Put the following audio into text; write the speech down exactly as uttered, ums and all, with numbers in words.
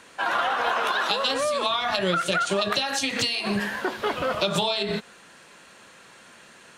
Unless you are heterosexual, if that's your thing, avoid